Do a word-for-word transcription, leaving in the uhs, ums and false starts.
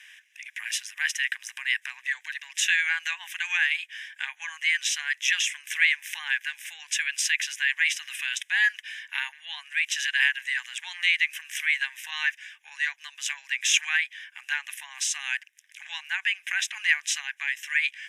Bigger prices the rest. Here comes the bunny at Bellevue. William Hill two, and they're off and away. Uh, one on the inside just from three and five, then four, two and six as they race to the first bend. Uh, one reaches it ahead of the others. One leading from three, then five. All the odd numbers holding sway, and down the far side. One now being pressed on the outside by three.